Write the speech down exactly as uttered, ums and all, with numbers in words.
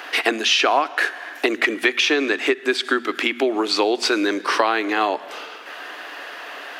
And the shock and conviction that hit this group of people results in them crying out,